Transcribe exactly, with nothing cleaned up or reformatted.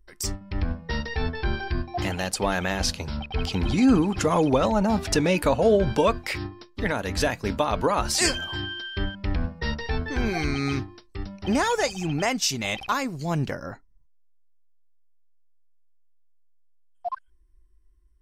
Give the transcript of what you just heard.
And that's why I'm asking, can you draw well enough to make a whole book? You're not exactly Bob Ross, you know. Hmm. Now that you mention it, I wonder.